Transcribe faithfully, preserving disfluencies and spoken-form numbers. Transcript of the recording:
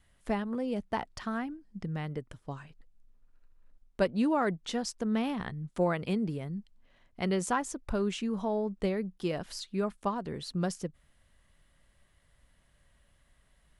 family at that time?" demanded the white. "But you are just the man for an Indian, and as I suppose you hold their gifts, your fathers must have..."